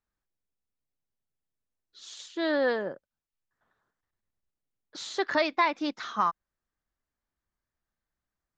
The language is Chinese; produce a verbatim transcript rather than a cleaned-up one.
是是可以代替糖。